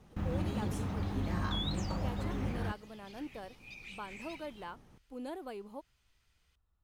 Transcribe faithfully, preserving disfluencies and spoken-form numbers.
ओढ लागली होती. त्याच्या पुनरागमनानंतर बांधवगडला पुनर्वैभव